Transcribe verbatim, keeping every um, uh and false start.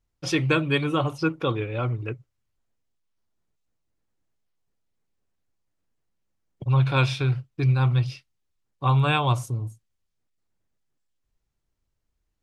Gerçekten denize hasret kalıyor ya millet. Ona karşı dinlenmek anlayamazsınız.